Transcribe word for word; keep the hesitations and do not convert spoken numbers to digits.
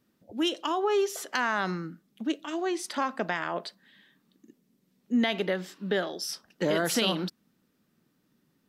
We always um, we always talk about negative bills, there it seems. Some.